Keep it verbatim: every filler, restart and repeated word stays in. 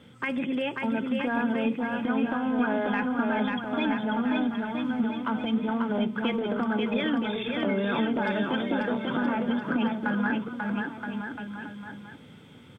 À Grillet, on a plusieurs stations, dont euh, la fromage Saint-Jean, en Saint-Jean, près de Drummondville. Euh, on est à la recherche de fromage principalement.